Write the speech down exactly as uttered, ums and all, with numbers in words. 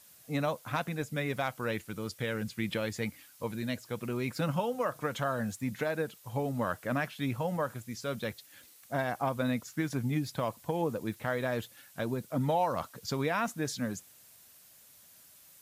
you know, happiness may evaporate for those parents rejoicing over the next couple of weeks when homework returns, the dreaded homework. And actually, homework is the subject uh, of an exclusive News Talk poll that we've carried out uh, with Amárach. So we asked listeners,